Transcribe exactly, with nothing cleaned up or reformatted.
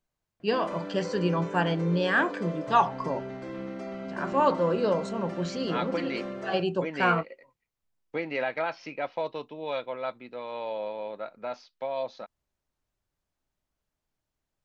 Io ho chiesto di non fare neanche un ritocco. Cioè, la foto io sono così, è Ah, inutile che quindi, mi stai quindi, ritoccando. quindi la classica foto tua con l'abito da, da sposa.